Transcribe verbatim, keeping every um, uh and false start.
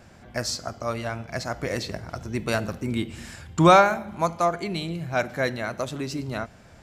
S atau yang S A B S ya, atau tipe yang tertinggi. Dua motor ini harganya atau selisihnya